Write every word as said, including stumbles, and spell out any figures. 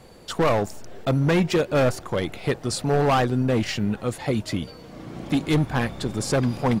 twelfth, a major earthquake hit the small island nation of Haiti. The impact of the seven point